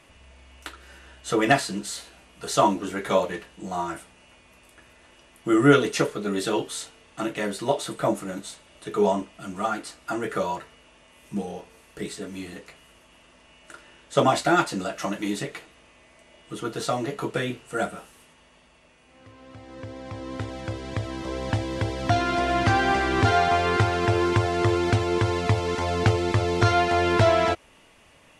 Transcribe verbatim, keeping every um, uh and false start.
So in essence, the song was recorded live. We were really chuffed with the results, and it gave us lots of confidence to go on and write and record more pieces of music. So my start in electronic music was with the song It Could Be Forever.